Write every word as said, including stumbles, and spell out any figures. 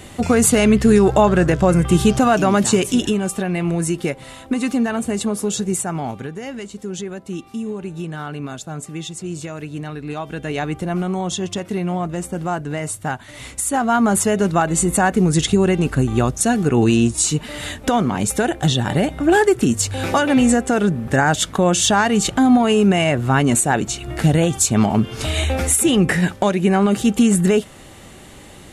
u kojoj se emituju obrade poznatih hitova domaće i inostrane muzike. Međutim, danas nećemo slušati samo obrade, već ćete uživati i u originalima. Šta vam se više sviđa, original ili obrada, javite nam na nula šest četiri nula dva nula dva dva nula nula. Sa vama sve do dvadeset sati muzički urednik Joca Grujić, ton majstor Žare Vladetić, organizator Draško Šarić, a moje ime je Vanja Savić. Krećemo. Sing, originalno hit iz dve